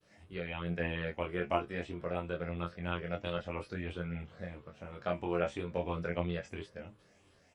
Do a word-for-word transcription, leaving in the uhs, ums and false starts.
Y obviamente cualquier partido es importante, pero en una final que no tengas a los tuyos en, eh, pues en el campo hubiera sido un poco, entre comillas, triste, ¿no?